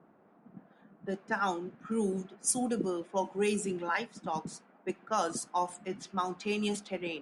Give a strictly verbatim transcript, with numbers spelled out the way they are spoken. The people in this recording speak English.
The town proved suitable for grazing livestock because of its mountainous terrain.